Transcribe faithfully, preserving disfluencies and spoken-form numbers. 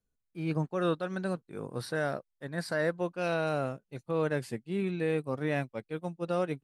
Y concuerdo totalmente contigo. O sea, en esa época el juego era asequible, corría en cualquier computador,